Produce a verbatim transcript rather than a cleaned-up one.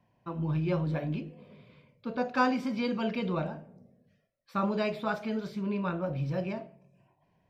मुहैया हो जाएंगी। तो तत्काल इसे जेल बल के द्वारा सामुदायिक स्वास्थ्य केंद्र सिवनी मालवा भेजा गया।